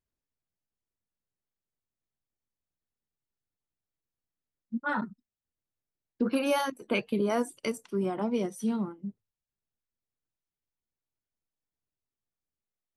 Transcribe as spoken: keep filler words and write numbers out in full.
Ah, tú querías, te querías estudiar aviación.